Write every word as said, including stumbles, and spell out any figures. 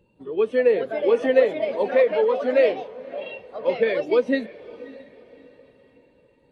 What's your name? What's your name? Okay, but what's your name? Okay, what's his...